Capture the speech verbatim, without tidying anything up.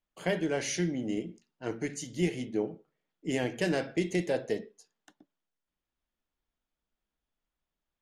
Près de la cheminée, un petit guéridon et un canapé tête-à-tête.